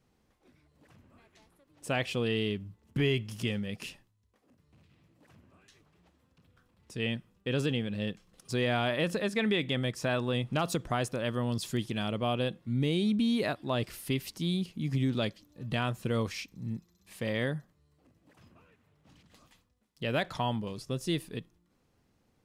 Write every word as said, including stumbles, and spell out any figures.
It's actually a big gimmick. See? It doesn't even hit. So yeah, it's it's gonna be a gimmick, sadly. Not surprised that everyone's freaking out about it. Maybe at like fifty, you could do like down throw sh fair. Yeah, that combos. Let's see if it...